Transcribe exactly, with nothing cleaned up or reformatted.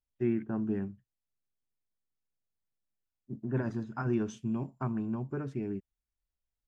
Sí, también. Gracias a Dios, no, a mí no, pero sí he visto.